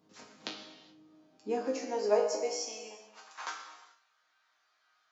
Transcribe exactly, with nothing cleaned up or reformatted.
Я хочу назвать тебя Сири.